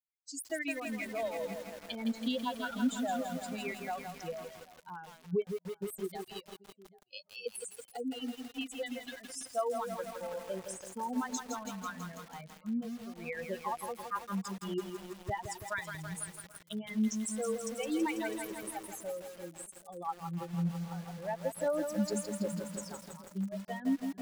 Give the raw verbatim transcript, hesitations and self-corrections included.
She's thirty-one years old, and she had her own show two years ago uh, with, with the C W. It's, I mean, these women are so wonderful. They have so much going on in their life, in their career. They also happen to be best friends. And so today you might notice that this episode is a lot longer than our other episodes, and just, just, just, just, just not talking with them.